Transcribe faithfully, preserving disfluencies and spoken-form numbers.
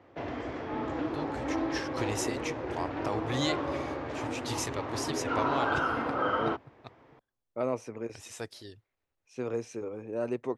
Donc tu, tu connaissais, tu enfin, t'as oublié, tu, tu dis que c'est pas possible, c'est pas moi là. Oui. Ah non, c'est vrai, C'est ça qui est. c'est vrai, c'est vrai. Et à l'époque,